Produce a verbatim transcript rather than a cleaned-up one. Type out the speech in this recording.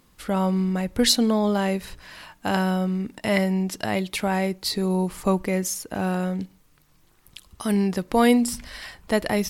from my personal life, um, and I'll try to focus um, on the points that I